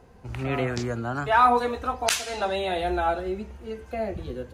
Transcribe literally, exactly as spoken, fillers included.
ਨੇੜੇ ਹੋਈ ਜਾਂਦਾ ਨਾ। ਕਿਆ ਹੋ ਗਿਆ ਮਿੱਤਰੋ, ਕੁੱਕ ਦੇ ਨਵੇਂ ਆਏ ਆ ਨਾਲ, ਇਹ ਵੀ ਇਹ ਘੈਂਟ ਹੀ ਆ।